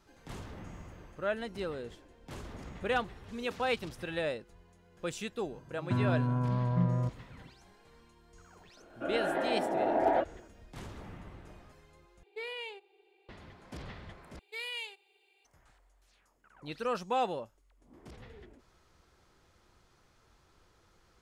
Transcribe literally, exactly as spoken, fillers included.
Правильно делаешь. Прям мне по этим стреляет. По щиту. Прям идеально. Без действия. Не трожь бабу.